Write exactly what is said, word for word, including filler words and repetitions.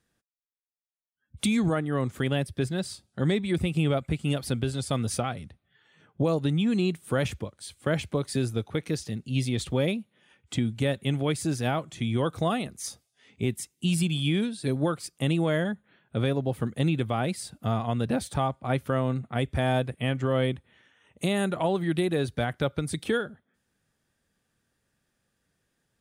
Do you run your own freelance business? Or maybe you're thinking about picking up some business on the side? Well, then you need FreshBooks. FreshBooks is the quickest and easiest way to get invoices out to your clients. It's easy to use. It works anywhere, available from any device uh, on the desktop, iPhone, iPad, Android, and all of your data is backed up and secure.